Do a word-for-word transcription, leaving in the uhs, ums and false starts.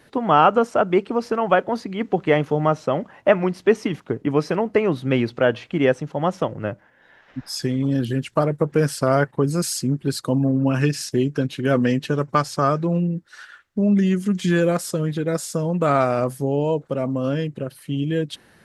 acostumado a saber que você não vai conseguir, porque a informação é muito específica e você não tem os meios para adquirir essa informação, né? Sim, a gente para para pensar coisas simples como uma receita. Antigamente era passado um, um livro de geração em geração, da avó para a mãe, para a filha.